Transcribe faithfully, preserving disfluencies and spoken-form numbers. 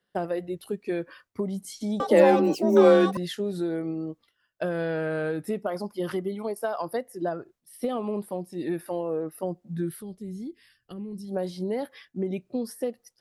Ça va être des trucs, heu, politiques, Ouais, des hem, choses ou heu, des choses, hem, heu, tu sais, par exemple, les rébellions et ça. En fait, là, c'est un monde fantai heu, fan heu, fan de fantaisie, un monde imaginaire, mais les concepts